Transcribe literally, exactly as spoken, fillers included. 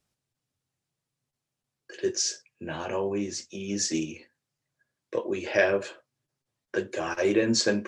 that it's not always easy, but we have the guidance and